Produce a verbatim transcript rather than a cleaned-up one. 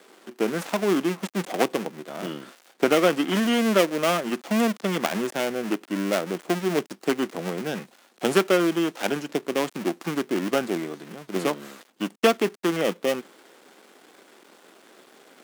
그때는 사고율이 훨씬 적었던 겁니다. 음. 게다가 이제 일, 이인 가구나 이제 청년층이 많이 사는 이제 빌라, 소규모 주택의 경우에는 전세가율이 다른 주택보다 훨씬 높은 게 또 일반적이거든요. 그래서 음. 이 취약계층의 어떤